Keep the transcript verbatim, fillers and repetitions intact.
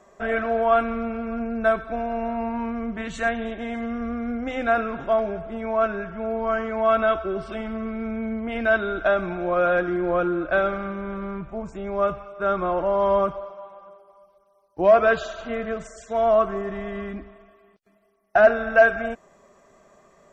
لنبلونكم بشيء من الخوف والجوع ونقص من الأموال والأنفس والثمرات وبشر الصابرين الذين